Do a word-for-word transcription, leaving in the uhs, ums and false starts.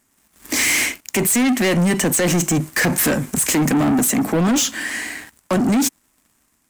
Gezählt werden hier tatsächlich die Köpfe. Das klingt immer ein bisschen komisch. Und nicht